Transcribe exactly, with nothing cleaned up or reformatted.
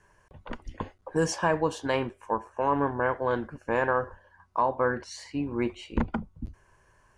This height was named for former Maryland Governor Albert C. Ritchie.